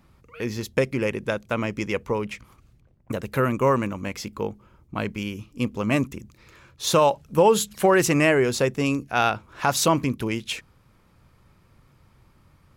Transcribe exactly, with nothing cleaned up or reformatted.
it's speculated that that might be the approach that the current government of Mexico might be implemented. So those four scenarios, I think, uh, have something to each.